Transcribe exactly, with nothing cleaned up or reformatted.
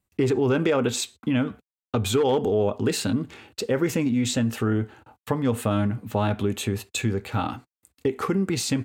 is it will then be able to, you know, absorb or listen to everything that you send through from your phone via Bluetooth to the car. It couldn't be simpler